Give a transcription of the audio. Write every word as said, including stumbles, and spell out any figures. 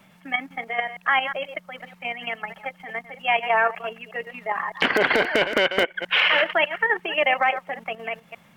mentioned it, I basically was standing in my kitchen. I said, yeah, yeah, okay, you go do that. I was like, kind of figured I'd write something that